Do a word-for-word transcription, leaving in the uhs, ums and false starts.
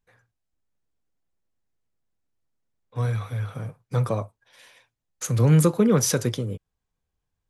はいはいはい。なんか、そのどん底に落ちた時に、